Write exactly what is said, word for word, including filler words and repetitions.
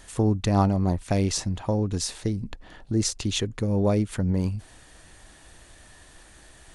fall down on my face and hold his feet, lest he should go away from me.